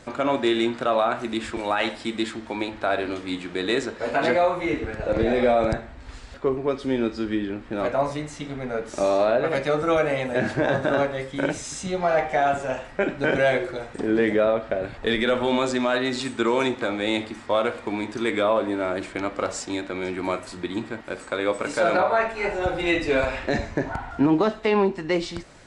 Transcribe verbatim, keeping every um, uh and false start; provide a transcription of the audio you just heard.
no canal dele, entra lá e deixa um like e deixa um comentário no vídeo, beleza? Vai estar tá legal o vídeo, vai estar tá, tá bem legal, né? Ficou com quantos minutos o vídeo no final? Vai dar uns vinte e cinco minutos. Olha. Vai ter o drone ainda, o drone aqui em cima da casa do Branco. Legal, cara. Ele gravou umas imagens de drone também aqui fora, ficou muito legal ali na... A gente foi na pracinha também, onde o Marcos brinca. Vai ficar legal pra caramba. Só dá uma marquinha na vídeo. Não gostei muito desse